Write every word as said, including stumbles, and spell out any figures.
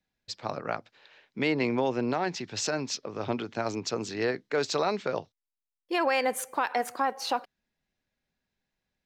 pallet wrap, meaning more than ninety percent of the one hundred thousand tonnes a year goes to landfill. Yeah, Wayne, it's quite, it's quite shocking.